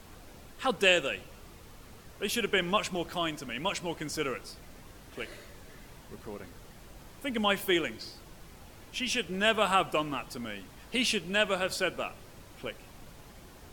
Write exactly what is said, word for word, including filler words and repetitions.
How dare they? They should have been much more kind to me, much more considerate. Click. Recording. Think of my feelings. She should never have done that to me. He should never have said that. Click.